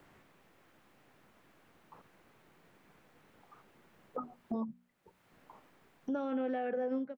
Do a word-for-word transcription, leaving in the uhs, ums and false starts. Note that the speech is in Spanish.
No, no, no, la verdad nunca